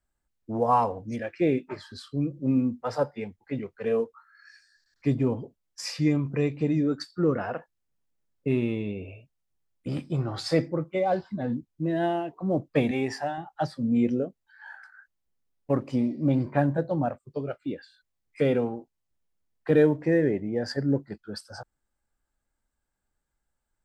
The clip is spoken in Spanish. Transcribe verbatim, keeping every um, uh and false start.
Wow, mira que eso es un, un pasatiempo que yo creo que yo siempre he querido explorar, eh, y, y no sé por qué al final me da como pereza asumirlo, porque me encanta tomar fotografías, pero creo que debería ser lo que tú estás